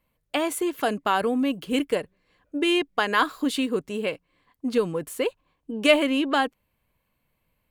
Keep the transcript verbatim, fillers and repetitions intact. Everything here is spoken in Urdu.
ایسے فن پاروں میں گھر کر بے پناہ خوشی ہوتی ہے جو مجھ سے گہری بات